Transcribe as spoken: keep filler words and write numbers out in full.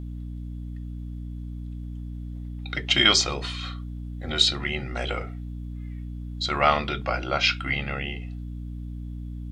Picture yourself in a serene meadow, surrounded by lush greenery,